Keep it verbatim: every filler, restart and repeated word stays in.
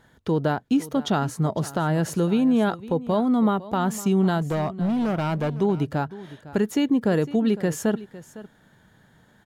Toda istočasno ostaja Slovenija popolnoma pasivna do Milorada Dodika, predsednika Republike Srbije.